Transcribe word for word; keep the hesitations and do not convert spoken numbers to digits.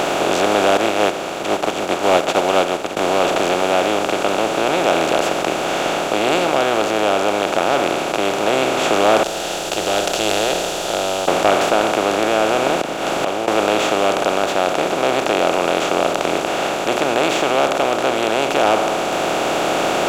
जिम्मेदारी है, जो कुछ भी हुआ अच्छा बुरा जो कुछ भी हुआ उसकी जिम्मेदारी उनके कंधों पर नहीं डाली जा सकती। और यही हमारे वज़ीर आज़म ने कहा भी कि एक नई शुरुआत की बात की है पाकिस्तान के वज़ीर आज़म ने। अब वो अगर नई शुरुआत करना चाहते हैं तो मैं भी तैयार हूँ नई शुरुआत के लिए। लेकिन नई शुरुआत का मतलब ये नहीं कि आप